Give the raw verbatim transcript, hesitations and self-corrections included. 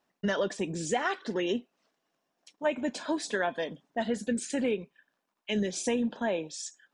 that looks exactly like the toaster oven that has been sitting in the same place